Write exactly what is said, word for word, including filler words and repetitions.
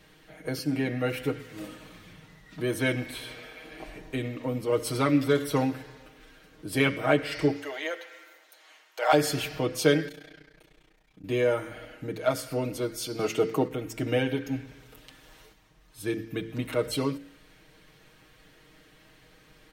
essen gehen möchte. Wir sind in unserer Zusammensetzung sehr breit strukturiert. dreißig Prozent der mit Erstwohnsitz in der Stadt Koblenz gemeldeten sind mit Migration